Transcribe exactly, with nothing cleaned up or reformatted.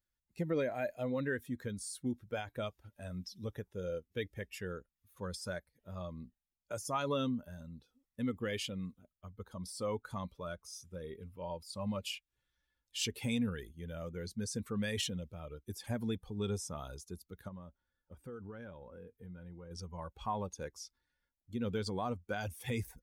Kimberly, I, I wonder if you can swoop back up and look at the big picture for a sec. Um, asylum and immigration have become so complex. They involve so much chicanery. You know, there's misinformation about it. It's heavily politicized. It's become a, a third rail in many ways of our politics. You know, there's a lot of bad faith